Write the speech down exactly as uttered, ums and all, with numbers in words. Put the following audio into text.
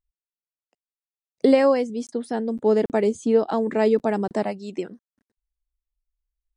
Leo es visto usando un poder parecido a un rayo para matar a Gideon.